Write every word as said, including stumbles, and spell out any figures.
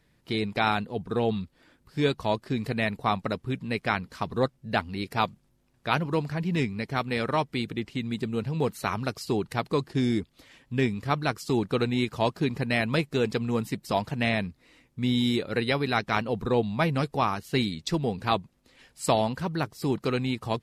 เกณฑ์การอบรมเพื่อขอคืนคะแนนความประพฤติในการขับรถดังนี้ครับการอบรมครั้งที่หนึ่งนะครับในรอบปีปฏิทินมีจำนวนทั้งหมดสามหลักสูตรครับก็คือหนึ่งครับหลักสูตรกรณีขอคืนคะแนนไม่เกินจำนวนสิบสองคะแนนมีระยะเวลาการอบรมไม่น้อยกว่าสี่ชั่วโมงครับสองครับหลักสูตรกรณีขอ